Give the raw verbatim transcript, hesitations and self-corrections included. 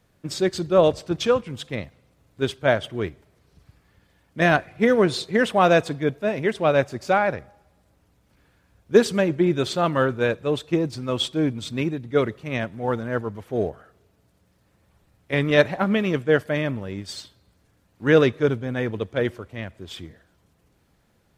and six adults to children's camp this past week. Now, here was here's why that's a good thing. Here's why that's exciting. This may be the summer that those kids and those students needed to go to camp more than ever before. And yet, how many of their families really could have been able to pay for camp this year?